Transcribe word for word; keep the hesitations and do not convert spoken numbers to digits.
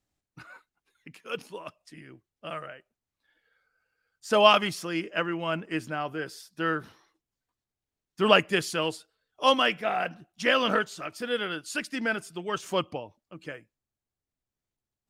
Good luck to you. All right. So obviously everyone is now this. They're they're like this, Sills. Oh my God, Jalen Hurts sucks. sixty minutes of the worst football. Okay.